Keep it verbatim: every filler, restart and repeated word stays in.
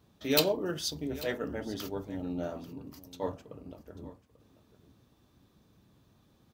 So yeah, what were some of your favourite memories of working on um, Torchwood and Doctor Who?